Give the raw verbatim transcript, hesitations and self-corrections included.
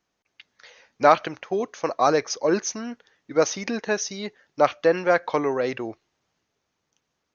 Nach dem Tod von Alex Olsen übersiedelte sie nach Denver, Colorado.